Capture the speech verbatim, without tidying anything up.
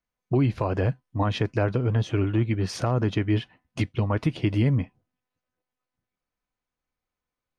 Bu ifade, manşetlerde öne sürüldüğü gibi sadece bir diplomatik hediye mi?